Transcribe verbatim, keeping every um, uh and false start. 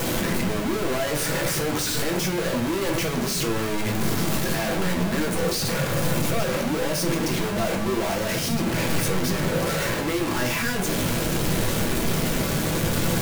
In real life, folks enter and re-enter the story at random intervals. But you also get to hear about Uriah Heep, for example, a name I have